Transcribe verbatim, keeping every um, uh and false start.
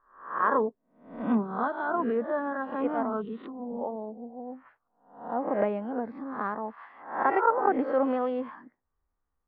taruh. Enggak, taruh beda rasanya kalau gitu. Oh, aku kebayangnya barusan taruh. Tapi kamu kalau disuruh milih